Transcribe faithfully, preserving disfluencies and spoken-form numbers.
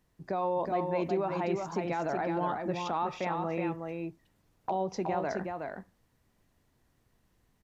go, go like they do like a heist, do a heist together. together. I want I the want Shaw, the Shaw family, family all together. All together.